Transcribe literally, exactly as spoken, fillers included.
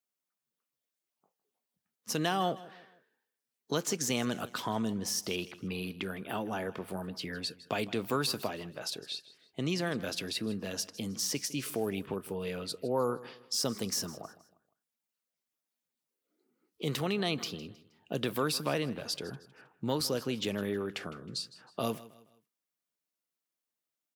So now, let's examine a common mistake made during outlier performance years by diversified investors. And these are investors who invest in sixty forty portfolios or something similar. In twenty nineteen, a diversified investor most likely generated returns of